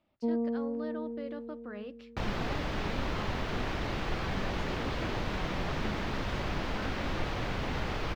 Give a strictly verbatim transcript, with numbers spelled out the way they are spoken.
Took a little bit of a break.